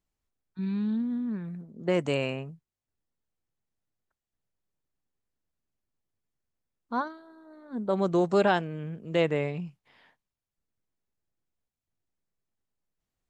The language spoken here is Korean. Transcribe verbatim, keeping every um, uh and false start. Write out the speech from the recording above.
음, 네네. 아, 너무 노블한, 네네.